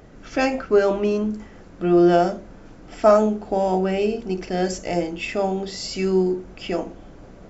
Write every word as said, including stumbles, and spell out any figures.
Frank Wilmin Brewer Fang Kuo Wei Nicholas and Cheong Siew Keong